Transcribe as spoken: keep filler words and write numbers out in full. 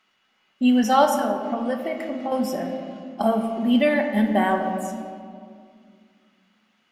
He was also a prolific composer of lieder and ballads.